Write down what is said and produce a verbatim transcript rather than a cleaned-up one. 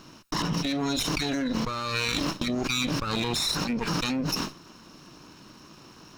He was killed by Yuri Palos on the tenth.